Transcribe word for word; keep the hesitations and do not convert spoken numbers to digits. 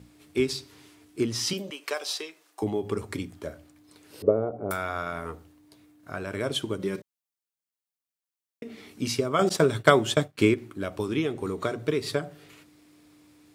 es el sindicarse como proscripta. Va a alargar su candidatura y se avanzan las causas que la podrían colocar presa